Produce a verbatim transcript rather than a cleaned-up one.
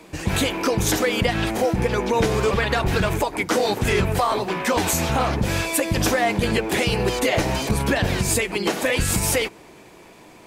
Can't go straight at the fork in the road or end up in a fucking cornfield following ghosts, huh? Take the drag and your pain with that. Who's better, saving your face or saving